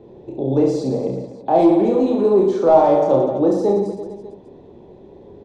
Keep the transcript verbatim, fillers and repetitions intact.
listening. I really, really try to listen